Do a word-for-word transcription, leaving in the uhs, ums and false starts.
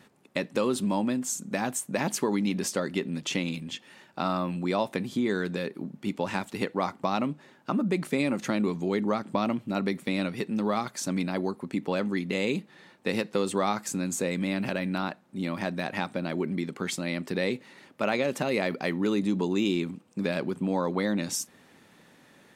at those moments, that's that's where we need to start getting the change. Um, we often hear that people have to hit rock bottom. I'm a big fan of trying to avoid rock bottom, not a big fan of hitting the rocks. I mean, I work with people every day that hit those rocks and then say, man, had I not, you know, had that happen, I wouldn't be the person I am today. But I got to tell you, I, I really do believe that with more awareness,